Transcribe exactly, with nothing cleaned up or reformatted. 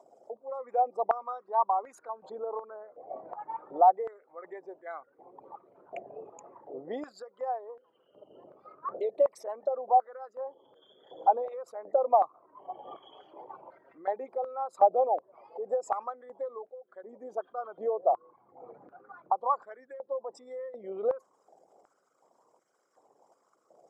ભોપુરા વિધાનસભામાં જ્યાં બાવીસ કાઉન્સિલરોને લાગે વળગે છે ત્યાં વીસ જગ્યાએ એક એક સેન્ટર ઊભા કર્યા છે અને એ સેન્ટરમાં મેડિકલના સાધનો કે જે સામાન્ય રીતે લોકો ખરીદી શકતા નથી હોતા અથવા ખરીદે તો પછી એ યુઝલેસ